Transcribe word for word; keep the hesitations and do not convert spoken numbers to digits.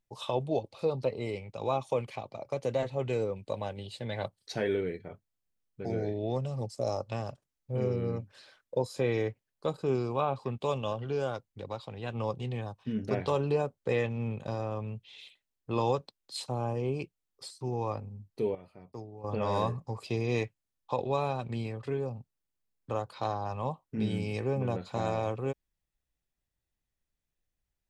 เขาบวกเพิ่มไปเองแต่ว่าคนขับอะก็จะได้เท่าเดิมประมาณนี้ใช่ไหมครับใช่เลยครับได้โอ้เลยน่าสงสารน่ะเอออืมโอเคก็คือว่าคุณต้นเนาะเลือกเดี๋ยวว่าขออนุญาตโน้ตนิดนึงนะอืมได้ครับคุณต้นเลือกเป็นเอ่มรถใช้ส่วนตัวครับตัวใช่เนาะโอเคเพราะว่ามีเรื่องราคาเนาะมีอืมเรื่องราคาเรื่องราคาเรื่อง